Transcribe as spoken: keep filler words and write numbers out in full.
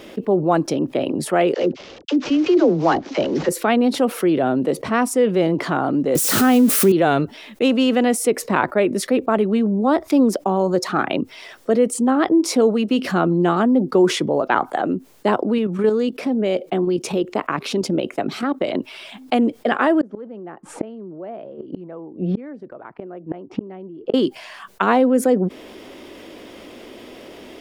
people wanting things, right? Like, it's easy to want things, this financial freedom, this passive income, this time freedom, maybe even a six pack, right? This great body. We want things all the time, but it's not until we become non-negotiable about them that we really commit and we take the action to make them happen. And and I was living that same way, you know, years ago, back in like nineteen ninety-eight. I was like,